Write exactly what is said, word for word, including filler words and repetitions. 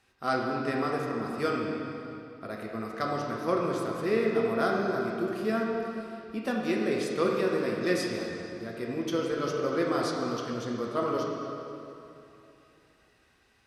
a algún tema de formación, para que conozcamos mejor nuestra fe, la moral, la liturgia y también la historia de la Iglesia, ya que muchos de los problemas con los que nos encontramos los